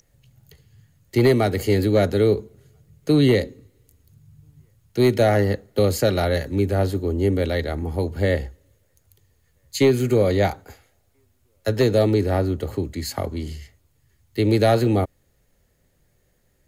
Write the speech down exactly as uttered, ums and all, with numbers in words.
Tine Madakin Zugadro, two yet. Tuita do salare, Midazugo, Nimbelida, Mahope hair. Chezudo, ya. A day, thou Midazu to hoot this hobby. The Midazuma.